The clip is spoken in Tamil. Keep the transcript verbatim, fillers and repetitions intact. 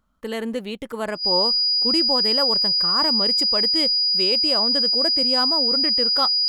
பக்கத்துல இருந்து வீட்டுக்கு வர்றப்போ குடிபோதைல ஒருத்தன் கார மறிச்சு படுத்து வேட்டி அவுந்தது கூட தெரியாம உருண்டுட்டு இருக்கான்.